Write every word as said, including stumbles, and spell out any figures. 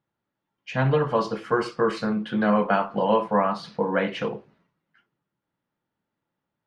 Chandler was the first person to know about Love of Ross for Rachel.